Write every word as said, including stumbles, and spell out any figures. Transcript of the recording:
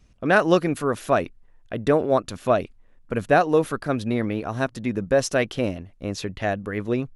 I'm not looking for a fight. I don't want to fight. But if that loafer comes near me, I'll have to do the best I can, answered Tad bravely.